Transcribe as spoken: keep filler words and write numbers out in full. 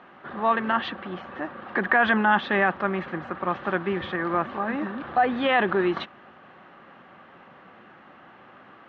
Volim naše pisce. Kad kažem naše, ja to mislim sa prostora bivše Jugoslavije. Pa Jergović.